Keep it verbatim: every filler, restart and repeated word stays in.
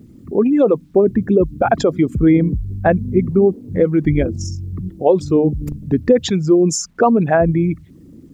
only on a particular patch of your frame and ignore everything else. Also, detection zones come in handy